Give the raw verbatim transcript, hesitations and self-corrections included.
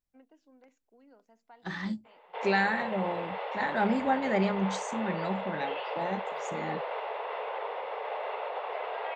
realmente es un descuido, o sea, es falta de, Ay, de, de claro, claro, a mí igual me daría muchísimo enojo, la verdad, o sea,